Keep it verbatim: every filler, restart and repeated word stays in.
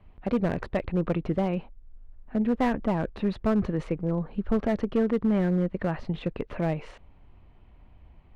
I did not expect anybody today." And without doubt, to respond to the signal, he pulled out a gilded nail near the glass and shook it thrice.